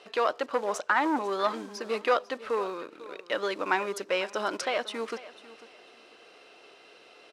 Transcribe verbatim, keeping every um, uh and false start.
gjort det på vores egen måder. Mm. Så vi har gjort det på, jeg ved ikke, hvor mange vi er tilbage efterhånden, treogtyve